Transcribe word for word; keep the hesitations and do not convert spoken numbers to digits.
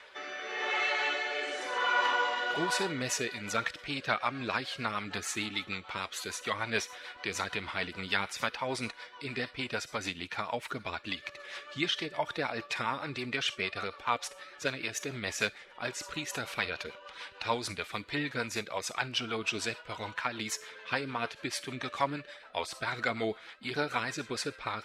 Große Messe in Sankt Peter am Leichnam des seligen Papstes Johannes, der seit dem heiligen Jahr zweitausend in der Petersbasilika aufgebahrt liegt. Hier steht auch der Altar, an dem der spätere Papst seine erste Messe als Priester feierte. Tausende von Pilgern sind aus Angelo Giuseppe Roncalis Heimatbistum gekommen, aus Bergamo. Ihre Reisebusse parken